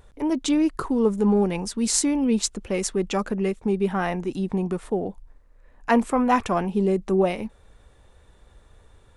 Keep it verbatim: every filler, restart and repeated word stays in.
In the dewy cool of the mornings we soon reached the place where Jock had left me behind the evening before, and from that on he led the way.